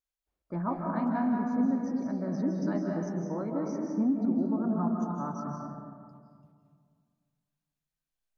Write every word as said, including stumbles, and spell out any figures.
Der Haupteingang befindet sich an der Südseite des Gebäudes hin zur Oberen Hauptstraße.